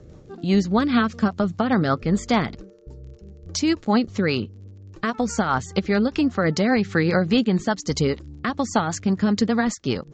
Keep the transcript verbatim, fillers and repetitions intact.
Use one half cup of buttermilk instead. two point three. Applesauce. If you're looking for a dairy-free or vegan substitute, applesauce can come to the rescue.